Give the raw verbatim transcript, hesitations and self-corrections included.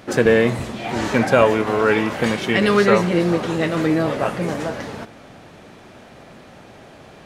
Today, you can tell we've already finished eating. I know we're so. Just hitting Mickey that nobody knows about. Come on, look.